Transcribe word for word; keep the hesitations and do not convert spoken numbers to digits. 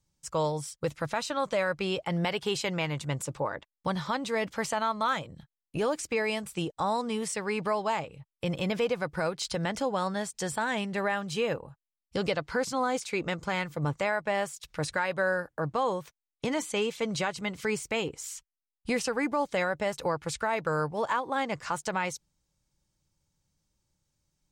goals with professional therapy and medication management support. one hundred percent online. You'll experience the all-new Cerebral Way, an innovative approach to mental wellness designed around you. You'll get a personalized treatment plan from a therapist, prescriber, or both in a safe and judgment-free space. Your Cerebral therapist or prescriber will outline a customized